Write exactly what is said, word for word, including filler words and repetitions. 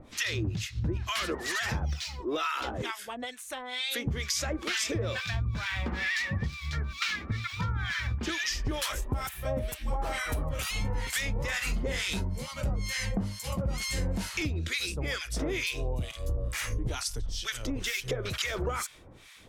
Stage, the art of rap, live, featuring Cypress Hill. Too Short, Big Daddy Kane, E P M T, with D J Kevin Kev Rock.